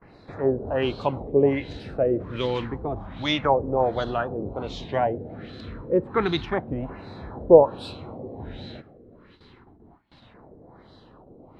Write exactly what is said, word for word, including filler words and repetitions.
is a complete safe zone because we don't know when lightning is going to strike. It's going to be tricky, but